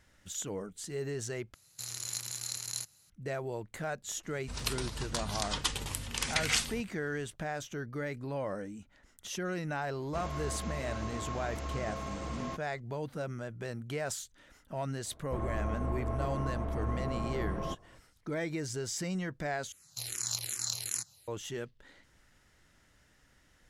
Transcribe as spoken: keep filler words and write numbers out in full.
sorts. It is a that will cut straight through to the heart. Our speaker is Pastor Greg Laurie. Shirley and I love this man and his wife, Kathy. In fact, both of them have been guests on this program, and we've known them for many years. Greg is the senior pastor of fellowship